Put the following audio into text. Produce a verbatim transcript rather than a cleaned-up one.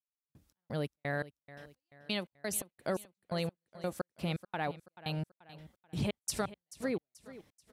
really care. I mean, of course, originally when Gopher came out, I was getting hits from everywhere.